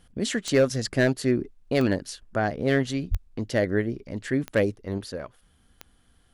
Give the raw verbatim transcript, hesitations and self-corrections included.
Mister Childs has come to eminence by energy, integrity, and true faith in himself.